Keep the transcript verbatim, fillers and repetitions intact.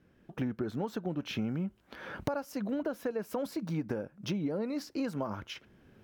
o Clippers no segundo time, para a segunda seleção seguida de Giannis e Smart.